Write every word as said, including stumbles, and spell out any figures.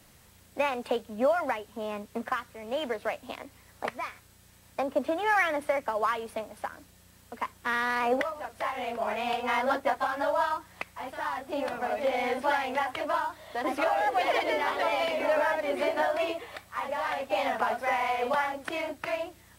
Then take your right hand and clap your neighbor's right hand, like that. Then continue around a circle while you sing the song. Okay. I woke up Saturday morning, I looked up on the wall. I saw a team of roaches playing basketball. The score was ten to nothing, the roaches in the lead. I got a can of bug spray, one, two, three.